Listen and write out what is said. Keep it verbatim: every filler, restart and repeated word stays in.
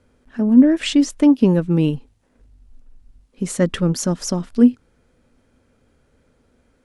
I wonder if she's thinking of me, he said to himself softly.